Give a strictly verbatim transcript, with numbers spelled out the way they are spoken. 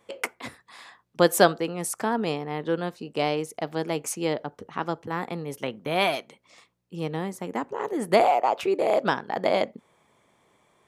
But something is coming. I don't know if you guys ever like see a, a p- have a plant and it's like dead. You know, it's like that plant is dead. That tree dead, man. That dead.